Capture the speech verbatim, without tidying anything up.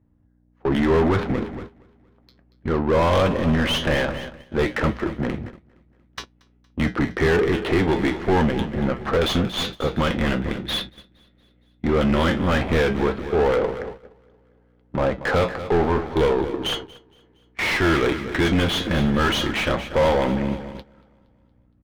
For you are with me. Your rod and your staff, they comfort me. You prepare a table before me in the presence of my enemies. You anoint my head with oil. My cup overflows. Surely goodness and mercy shall follow me